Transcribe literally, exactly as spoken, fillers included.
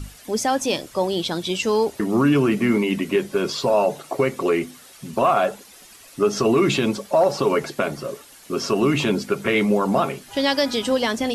不削减供应商支出。We really do need to get this solved quickly, but the solution's also expensive. The solution's to pay more money. 专家更指出，两千